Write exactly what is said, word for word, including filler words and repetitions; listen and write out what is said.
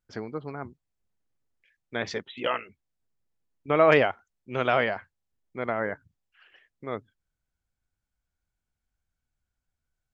El segundo es una, una decepción. No la veía, no la veía, no la veía. No,